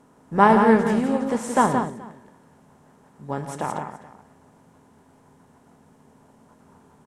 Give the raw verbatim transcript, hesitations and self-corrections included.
My review of the sun, one star.